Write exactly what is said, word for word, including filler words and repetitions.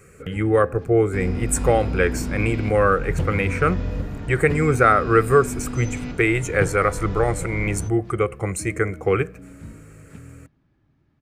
you are proposing, it's complex and need more explanation, you can use a reverse squeeze page, as Russell Brunson in his book Dot Com Secret call it.